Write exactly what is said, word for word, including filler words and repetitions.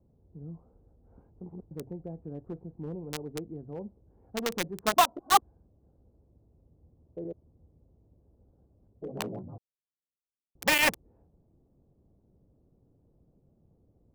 You know, sometimes I think back to that Christmas morning when I was eight years old. I wish I just got up.